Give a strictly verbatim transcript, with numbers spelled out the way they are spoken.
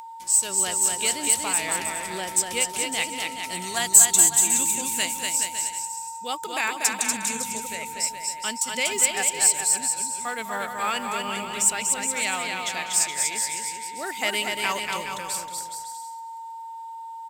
So let's get inspired, let's get connected, and let's do beautiful things. Welcome back to Do Beautiful Things. On today's episode, part of our ongoing Recycling Reality Check series, we're heading outdoors.